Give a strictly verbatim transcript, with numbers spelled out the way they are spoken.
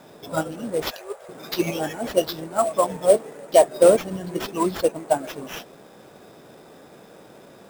Bunny rescued Juliana Sergina from her captors in undisclosed circumstances.